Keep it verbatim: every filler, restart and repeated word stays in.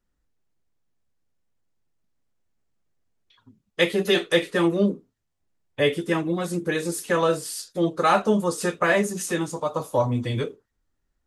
É que tem, é que tem algum, é que tem algumas empresas que elas contratam você para exercer nessa plataforma, entendeu?